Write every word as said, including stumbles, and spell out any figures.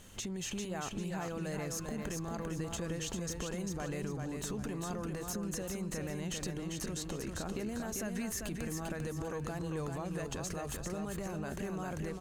Cimișlia Mihai Olerescu, primarul de Cerești Sporeni Valeriu Guțu, primarul de Țânțăreni Telenești Dumitru Stoica, Elena Savitski, primară de Borogani Leova Vyacheslav Plămădeală, primar de